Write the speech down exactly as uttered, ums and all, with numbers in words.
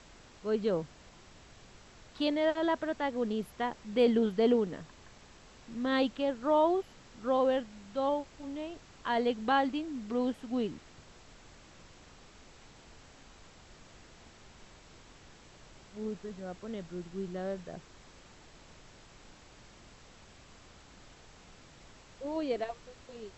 Voy yo. ¿Quién era la protagonista de Luz de Luna? Michael Rose, Robert Downey, Alec Baldwin, Bruce Willis. Uy, pues yo voy a poner Bruce Willis, la verdad. Uy, era Bruce Willis.